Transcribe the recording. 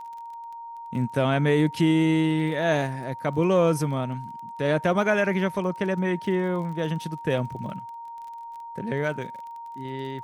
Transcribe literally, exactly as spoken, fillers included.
Então é meio que... É, é cabuloso, mano. Tem até uma galera que já falou que ele é meio que um viajante do tempo, mano. Tá ligado? E,